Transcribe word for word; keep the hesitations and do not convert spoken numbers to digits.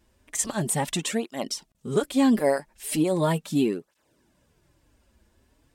Six months after treatment. Look younger, feel like you.